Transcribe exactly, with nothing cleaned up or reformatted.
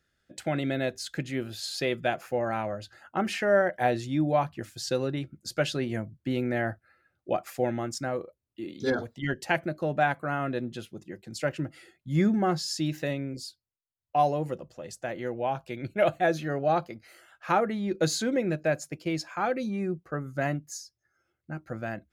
twenty minutes? Could you have saved that four hours? I'm sure as you walk your facility, especially, you know, being there, what, four months now, yeah. with your technical background and just with your construction, you must see things all over the place that you're walking, you know, as you're walking. How do you, assuming that that's the case, how do you prevent, not prevent,